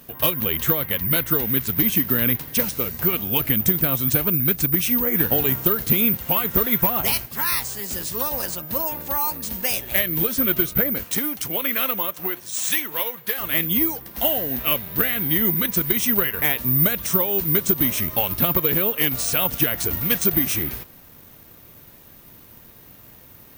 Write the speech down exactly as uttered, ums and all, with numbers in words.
Ugly truck at Metro Mitsubishi, Granny. Just a good-looking two thousand seven Mitsubishi Raider. Only thirteen thousand five hundred thirty-five dollars. That price is as low as a bullfrog's belly. And listen to this payment. two hundred twenty-nine dollars a month with zero down. And you own a brand new Mitsubishi Raider at Metro Mitsubishi. On top of the hill in South Jackson. Mitsubishi.